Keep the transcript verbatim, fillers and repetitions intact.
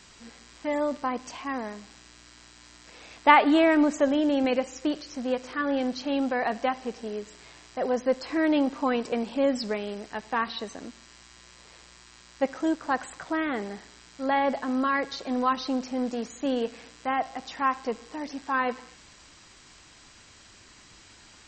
filled by terror. That year, Mussolini made a speech to the Italian Chamber of Deputies that was the turning point in his reign of fascism. The Ku Klux Klan led a march in Washington, D C that attracted thirty-five